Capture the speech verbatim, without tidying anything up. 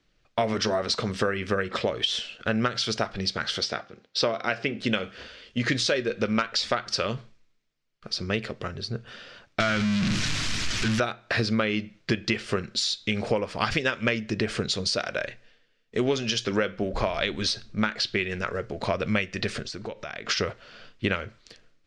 other drivers come very, very close. And Max Verstappen is Max Verstappen. So I think, you know, you can say that the Max factor, that's a makeup brand, isn't it? Um, that has made the difference in qualifying. I think that made the difference on Saturday. It wasn't just the Red Bull car. It was Max being in that Red Bull car that made the difference, that got that extra, you know,